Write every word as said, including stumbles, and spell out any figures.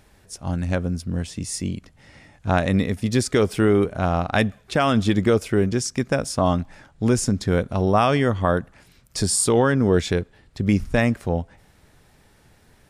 It's on heaven's mercy seat. Uh, and if you just go through, uh, I challenge you to go through and just get that song, listen to it, allow your heart to soar in worship, to be thankful.